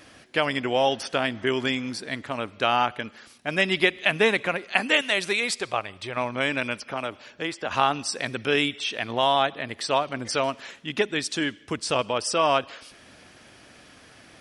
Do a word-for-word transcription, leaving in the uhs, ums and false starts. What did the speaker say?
going into old stained buildings and kind of dark, and, and then you get, and then it kind of, and then there's the Easter Bunny, do you know what I mean? And it's kind of Easter hunts and the beach and light and excitement and so on. You get these two put side by side.